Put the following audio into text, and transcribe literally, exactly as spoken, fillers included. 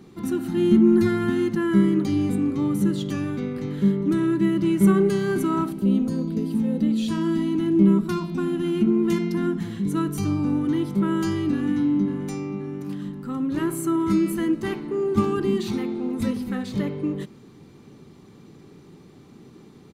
Zufriedenheit, ein riesengroßes Stück. Möge die Sonne so oft wie möglich für dich scheinen, doch auch bei Regenwetter sollst du nicht weinen. Komm, lass uns entdecken, wo die Schnecken sich verstecken.